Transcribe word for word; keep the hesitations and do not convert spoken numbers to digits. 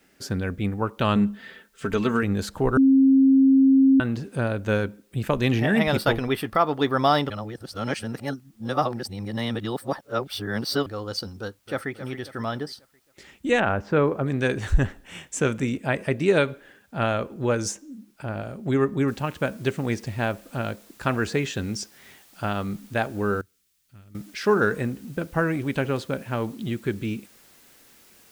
and they're being worked on for delivering this quarter. And uh, the he felt the engineering Hang on people... a second, we should probably remind you know, we have this donation in the name of Dilf oh sure and still go listen. But Jeffrey, can you just remind us? Yeah, so I mean the so the idea uh, was uh, we were we were talked about different ways to have uh, conversations um, that were um, shorter, and but part of it we talked also about how you could be